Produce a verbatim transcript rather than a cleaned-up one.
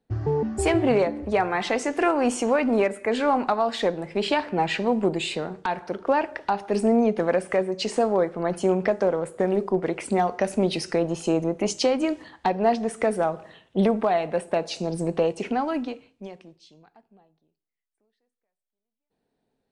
Всем привет! Я Маша Осетрова, и сегодня я расскажу вам о волшебных вещах нашего будущего. Артур Кларк, автор знаменитого рассказа «Часовой», по мотивам которого Стэнли Кубрик снял «Космическую Одиссею две тысячи один», однажды сказал: «Любая достаточно развитая технология неотличима от магии».